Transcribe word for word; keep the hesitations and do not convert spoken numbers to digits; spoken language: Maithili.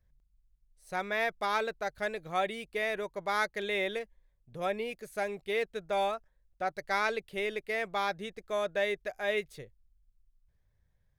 समयपाल तखन घड़ीकेँ रोकबाक लेल ध्वनिक सङ्केत दऽ तत्काल खेलकेँ बाधित कऽ दैत अछि।